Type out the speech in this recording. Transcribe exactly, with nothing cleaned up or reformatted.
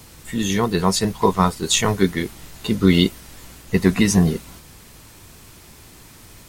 Fusion des anciennes provinces de Cyangugu, Kibuye et de Gizanye.